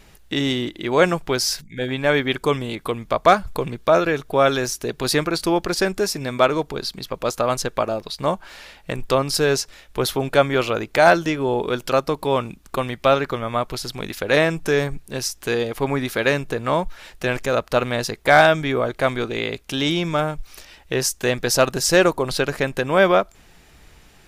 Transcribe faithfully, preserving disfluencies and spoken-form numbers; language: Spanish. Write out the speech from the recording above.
Y, y bueno, pues me vine a vivir con mi, con mi papá, con mi padre, el cual este, pues siempre estuvo presente, sin embargo, pues mis papás estaban separados, ¿no? Entonces, pues fue un cambio radical, digo, el trato con, con mi padre y con mi mamá, pues es muy diferente, este, fue muy diferente, ¿no? Tener que adaptarme a ese cambio, al cambio de clima, este, empezar de cero, conocer gente nueva.